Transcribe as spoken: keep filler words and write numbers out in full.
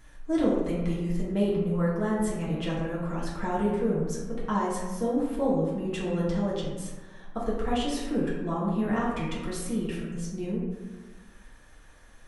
Little think the youth and maiden who are glancing at each other across crowded rooms with eyes so full of mutual intelligence, of the precious fruit long hereafter to proceed from this new